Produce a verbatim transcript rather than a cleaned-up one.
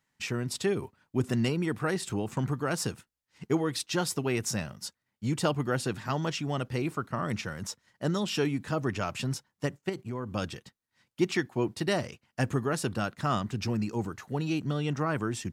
Insurance too, with the Name Your Price tool from Progressive. It works just the way it sounds. You tell Progressive how much you want to pay for car insurance, and they'll show you coverage options that fit your budget. Get your quote today at Progressive dot com to join the over twenty-eight million drivers who